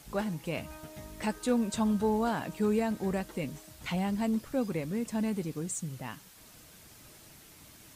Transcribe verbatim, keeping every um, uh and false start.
과 함께 각종 정보와 교양 오락 등 다양한 프로그램을 전해드리고 있습니다.